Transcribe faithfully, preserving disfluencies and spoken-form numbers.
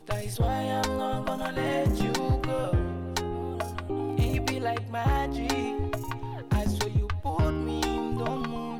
That is why I'm not gonna let you go. It be like magic. I swear you put me in the mood.